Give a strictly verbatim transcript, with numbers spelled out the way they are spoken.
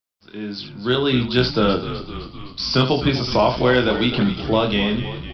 is really just a simple piece of software that we can plug in